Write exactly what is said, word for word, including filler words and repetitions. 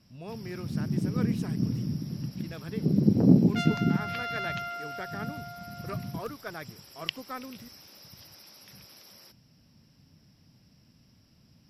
म मेरो साथीसँग रिसाएको थिएँ किनभने उनको आफ्नाका लागि एउटा कानुन र अरूका लागि अर्को कानुन थियो।